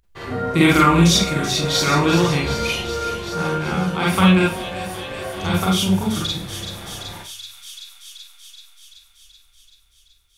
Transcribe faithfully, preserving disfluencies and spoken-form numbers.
They have their own insecurities, their own little haters, and uh, I find that I find some comfort in it.